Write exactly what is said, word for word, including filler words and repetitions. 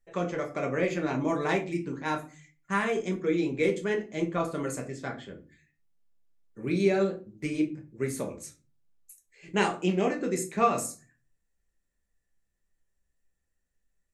culture of collaboration are more likely to have high employee engagement and customer satisfaction. Real deep results. Now, in order to discuss